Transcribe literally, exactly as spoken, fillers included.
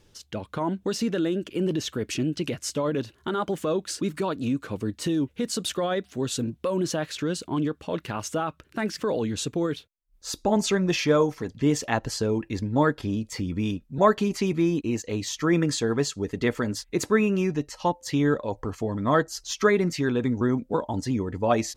dot com or see the link in the description to get started. And Apple folks, we've got you covered too. Hit subscribe for some bonus extras on your podcast app. Thanks for all your support. Sponsoring the show for this episode is Marquee T V. Marquee T V is a streaming service with a difference. It's bringing you the top tier of performing arts straight into your living room or onto your device.